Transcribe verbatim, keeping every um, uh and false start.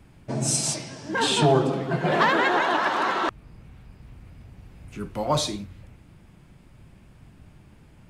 Shortly. You're bossy.